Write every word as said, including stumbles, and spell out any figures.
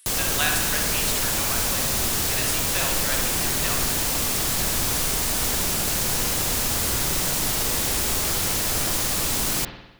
And at last red meats turned on my plate, and as he fell, dragging him down.